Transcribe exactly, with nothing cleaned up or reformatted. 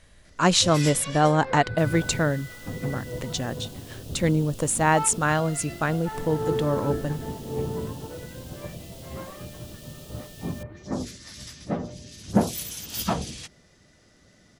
"I shall miss Bella at every turn," remarked the judge, turning with a sad smile as he finally pulled the door open.